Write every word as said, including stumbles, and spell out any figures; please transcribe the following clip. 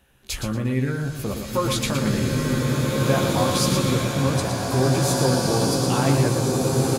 Terminator, for the first Terminator, that are some of the most gorgeous storyboards I have